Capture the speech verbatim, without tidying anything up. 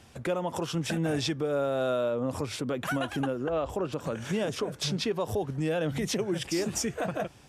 قال ما نخرجش نمشي نجيب ما نخرجش كما كنا لا خرج اخويا الدنيا شوف تشنتيف اخوك الدنيا ما كاين حتى مشكل